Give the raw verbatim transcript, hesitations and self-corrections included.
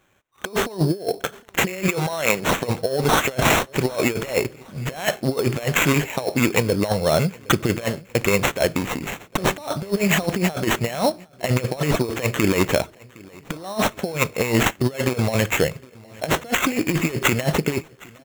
Go for a walk. Clear your mind from all the stress throughout your day. That will eventually help you in the long run to prevent against diabetes. So start building healthy habits now, and your bodies will thank you later. The last point is regular monitoring. Especially if you're genetically